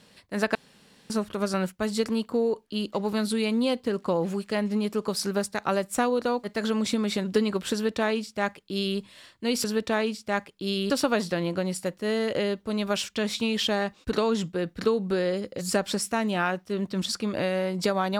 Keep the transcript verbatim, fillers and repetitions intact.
Ten zakaz został wprowadzony w październiku i obowiązuje nie tylko w weekendy, nie tylko w Sylwestra, ale cały rok, także musimy się do niego przyzwyczaić, tak, i no i przyzwyczaić, tak, i stosować do niego niestety, ponieważ wcześniejsze prośby, próby zaprzestania tym, tym wszystkim działaniom